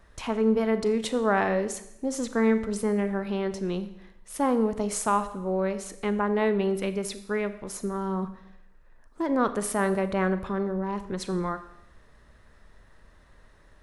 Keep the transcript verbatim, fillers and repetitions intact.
Having bid adieu to Rose, Missus Graham presented her hand to me, saying with a soft voice, and by no means a disagreeable smile, "Let not the sun go down upon your wrath, Miss Remark."